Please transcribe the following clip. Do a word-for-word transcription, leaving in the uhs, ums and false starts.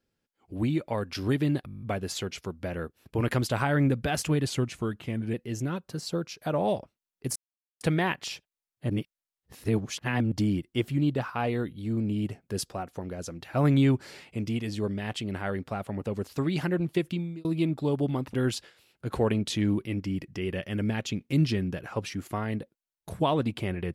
We are driven by the search for better. But when it comes to hiring, the best way to search for a candidate is not to search at all. It's to match. And Indeed, if you need to hire, you need this platform, guys. I'm telling you, Indeed is your matching and hiring platform with over three hundred fifty million global monthers, according to Indeed data, and a matching engine that helps you find quality candidates